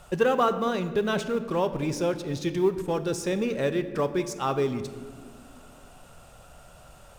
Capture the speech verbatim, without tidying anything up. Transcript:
હૈદરાબાદમાં international crop research institute for the semi એરિડ tropics આવેલી છે.